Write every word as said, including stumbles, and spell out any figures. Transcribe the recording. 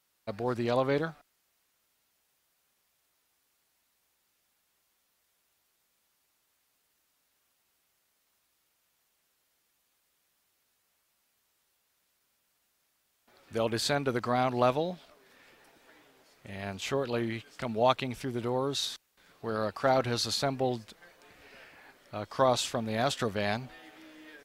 Aboard the elevator. They'll descend to the ground level and shortly come walking through the doors where a crowd has assembled across from the Astrovan.